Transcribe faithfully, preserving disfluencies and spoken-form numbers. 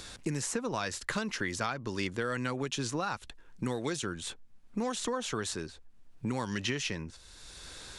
In the civilized countries, I believe there are no witches left, nor wizards, nor sorceresses, nor magicians.